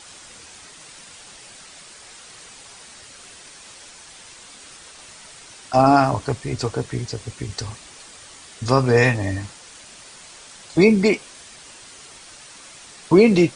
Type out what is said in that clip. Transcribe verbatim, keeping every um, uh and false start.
Ah, ho capito, ho capito, ho capito. Va bene. Quindi, quindi